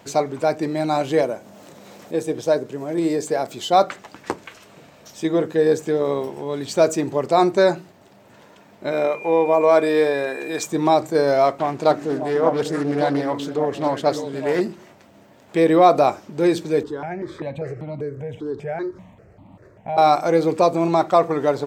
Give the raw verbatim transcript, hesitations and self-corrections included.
Salubritate menajeră. Este pe site-ul primăriei, este afișat. Sigur că este o, o licitație importantă, o valoare estimată a contractului de optzeci și șase de milioane opt sute douăzeci și nouă mii șase sute de lei, perioada doisprezece ani și această perioadă de doisprezece ani a rezultat în urma calculului care se